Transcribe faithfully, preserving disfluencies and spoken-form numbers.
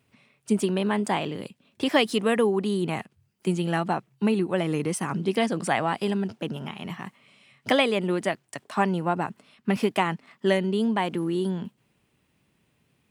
จริงๆไม่มั่นใจเลยที่เคยคิดว่ารู้ดีเนี่ยจริงๆแล้วแบบไม่รู้อะไรเลยด้วยซ้ำที่ก็สงสัยว่าเอ๊ะแล้วมันเป็นยังไงนะคะก็เลยเรียนรู้จากจากท่อนนี้ว่าแบบมันคือการ learning by doing